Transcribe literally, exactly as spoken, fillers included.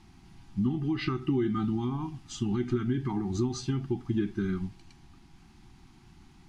Nombreux châteaux et manoirs sont réclamés par leurs anciens propriétaires.